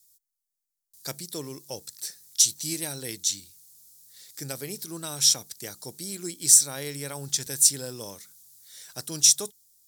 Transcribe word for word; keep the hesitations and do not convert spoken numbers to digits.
Capitolul opt. Citirea legii. Când a venit luna a șaptea, copiii lui Israel erau în cetățile lor. Atunci tot